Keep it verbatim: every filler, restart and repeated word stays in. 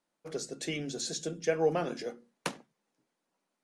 He served as the team's assistant general manager.